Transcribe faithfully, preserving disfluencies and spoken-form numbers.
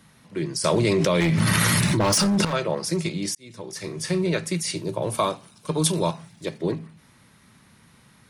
聯手應對。麻生太郎星期二試圖澄清一日之前嘅講法，佢補充話日本